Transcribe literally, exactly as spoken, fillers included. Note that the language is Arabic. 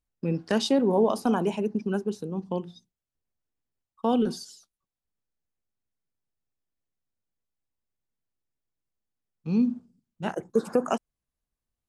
منتشر، وهو اصلا عليه حاجات مش مناسبه لسنهم خالص. خالص. امم لا، التيك توك